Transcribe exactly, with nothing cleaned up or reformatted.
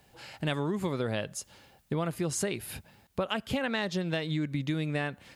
and have a roof over their heads. They want to feel safe. But I can't imagine that you would be doing that